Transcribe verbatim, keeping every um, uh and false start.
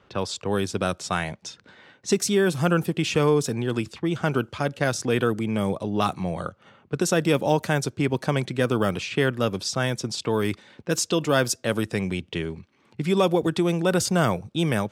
tell stories about science. Six years, one hundred fifty shows, and nearly three hundred podcasts later, we know a lot more. But this idea of all kinds of people coming together around a shared love of science and story, that still drives everything we do. If you love what we're doing, let us know. Email